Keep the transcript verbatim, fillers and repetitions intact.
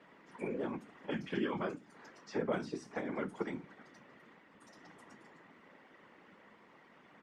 운영, 엠피유만 제반 시스템을 코딩